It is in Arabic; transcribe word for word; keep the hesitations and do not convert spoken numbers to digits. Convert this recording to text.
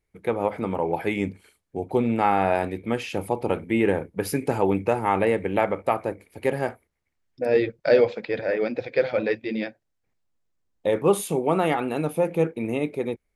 نركبها واحنا مروحين، وكنا نتمشى فترة كبيرة، بس انت هونتها عليا باللعبة بتاعتك، فاكرها؟ ايوه ايوه فاكرها. ايوه انت فاكرها ولا ايه الدنيا؟ آه، بص، هو انا يعني انا فاكر ان هي كانت